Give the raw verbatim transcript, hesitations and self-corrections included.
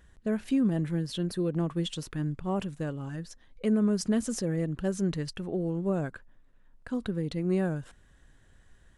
There are few men, for instance, who would not wish to spend part of their lives in the most necessary and pleasantest of all work, cultivating the earth.